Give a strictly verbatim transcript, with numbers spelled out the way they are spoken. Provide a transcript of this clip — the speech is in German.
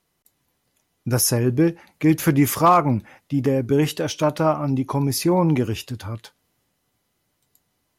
Dasselbe gilt für die Fragen, die der Berichterstatter an die Kommission gerichtet hat.